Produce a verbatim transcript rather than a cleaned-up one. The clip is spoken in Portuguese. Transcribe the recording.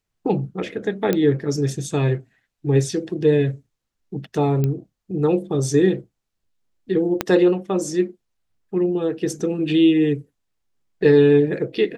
Bom, acho que até faria, caso necessário, mas se eu puder optar n- não fazer, eu optaria não fazer por uma questão de... É, é porque